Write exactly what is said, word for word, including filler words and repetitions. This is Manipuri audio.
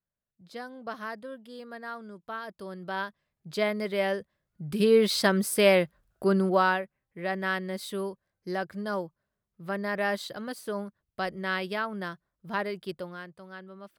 ꯖꯪ ꯕꯍꯥꯗꯨꯔꯒꯤ ꯃꯅꯥꯎꯅꯨꯄꯥ ꯑꯇꯣꯟꯕ ꯖꯦꯅꯔꯦꯜ ꯙꯤꯔ ꯁꯝꯁꯦꯔ ꯀꯨꯟꯋꯔ ꯔꯥꯅꯥꯅꯁꯨ ꯂꯈꯅꯧ, ꯕꯅꯥꯔꯁ ꯑꯃꯁꯨꯡ ꯄꯠꯅꯥ ꯌꯥꯎꯅ ꯚꯥꯔꯠꯀꯤ ꯇꯣꯉꯥꯟ ꯇꯣꯉꯥꯟꯕ ꯃꯐꯝ